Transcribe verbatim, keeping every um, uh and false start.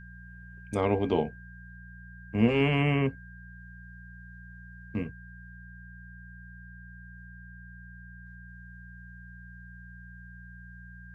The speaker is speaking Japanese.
なるほど。うーん。うん。